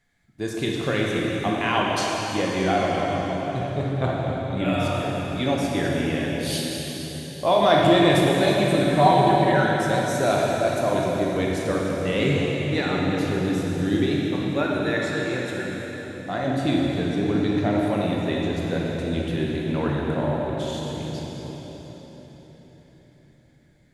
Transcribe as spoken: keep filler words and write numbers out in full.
This kid's crazy. I'm out. Yeah, dude, I don't know. you, don't scare, you don't scare me in. Oh my goodness. Well, thank you for the call with your parents. That's uh, that's always a good way to start the day. Yeah, Mister and Missus Ruby. I'm glad that they actually answered. I am too, because it would have been kind of funny if they just uh, continued to ignore your call, which